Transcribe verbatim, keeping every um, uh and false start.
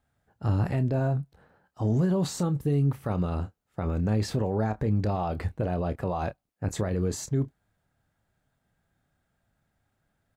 Uh, and uh, a little something from a from a nice little rapping dog that I like a lot. That's right, it was Snoop